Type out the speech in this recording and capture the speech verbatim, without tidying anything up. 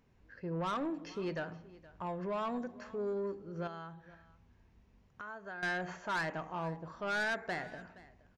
He wanted around to the other side of her bed.